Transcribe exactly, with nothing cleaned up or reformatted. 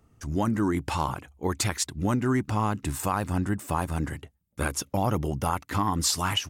WonderyPod or text WonderyPod to five hundred five hundred. That's audible.com slash